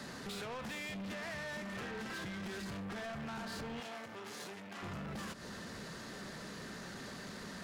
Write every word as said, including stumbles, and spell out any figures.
So dear Jack, she just grabbed my soul.